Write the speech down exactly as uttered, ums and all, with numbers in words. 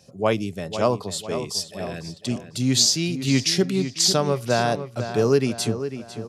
white evangelical white space. Evangelical space. And do, do you see, do you attribute some of that ability to